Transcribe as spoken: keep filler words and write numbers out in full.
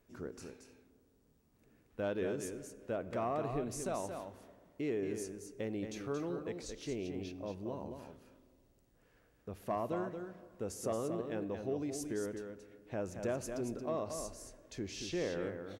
secret. That is, that God himself is an eternal exchange of love. The Father, the Son, and the Holy Spirit has destined us to share